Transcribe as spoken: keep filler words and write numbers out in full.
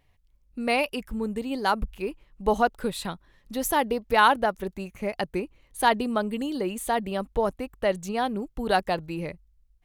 ਮੈਂ ਇੱਕ ਮੁੰਦਰੀ ਲੱਭ ਕੇ ਬਹੁਤ ਖੁਸ਼ ਹਾਂ ਜੋ ਸਾਡੇ ਪਿਆਰ ਦਾ ਪ੍ਰਤੀਕ ਹੈ ਅਤੇ ਸਾਡੀ ਮੰਗਣੀ ਲਈ ਸਾਡੀਆਂ ਭੌਤਿਕ ਤਰਜੀਹਾਂ ਨੂੰ ਪੂਰਾ ਕਰਦੀ ਹੈ।